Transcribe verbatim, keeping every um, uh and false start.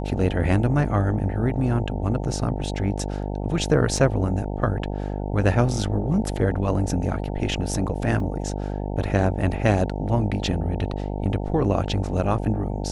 She laid her hand on my arm and hurried me onto one of the somber streets, of which there are several in that part, where the houses were once fair dwellings in the occupation of single families, but have and had long degenerated into poor lodgings let off in rooms.